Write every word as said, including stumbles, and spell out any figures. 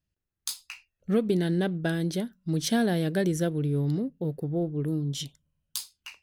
Robinah Nabbanja mukyala ayagaliza buli omu okuba obulungi.